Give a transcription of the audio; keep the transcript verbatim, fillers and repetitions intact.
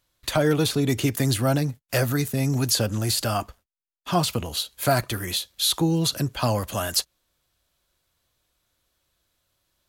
tirelessly to keep things running, everything would suddenly stop. Hospitals, factories, schools, and power plants.